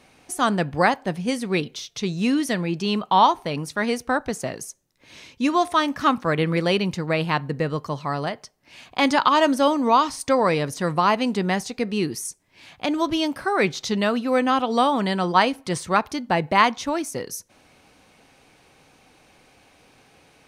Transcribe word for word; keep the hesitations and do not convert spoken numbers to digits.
on the breadth of his reach to use and redeem all things for his purposes. You will find comfort in relating to Rahab the biblical harlot and to Autumn's own raw story of surviving domestic abuse, and will be encouraged to know you are not alone in a life disrupted by bad choices.